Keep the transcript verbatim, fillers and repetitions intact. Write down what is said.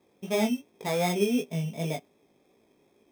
إذن تيالي الآلة